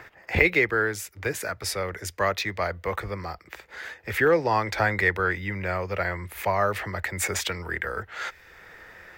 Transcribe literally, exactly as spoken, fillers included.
Hey Gabers, this episode is brought to you by Book of the Month. If you're a longtime Gaber, you know that I am far from a consistent reader.